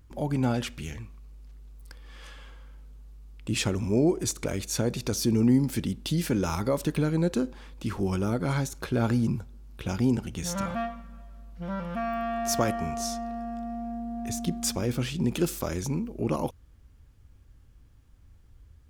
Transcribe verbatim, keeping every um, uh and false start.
Original spielen. Die Chalumeau ist gleichzeitig das Synonym für die tiefe Lage auf der Klarinette. Die hohe Lage heißt Clarin, Clarinregister. Zweitens. Es gibt zwei verschiedene Griffweisen oder auch